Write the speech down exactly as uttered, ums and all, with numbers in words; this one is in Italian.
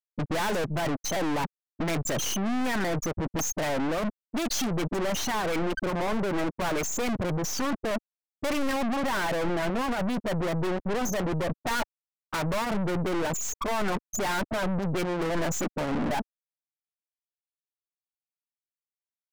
Viale Varicella, mezza scimmia, mezzo pipistrello, decide di lasciare il micromondo nel quale è sempre vissuto per inaugurare una nuova vita di avventurosa libertà a bordo della sconocchiata Bidellona seconda.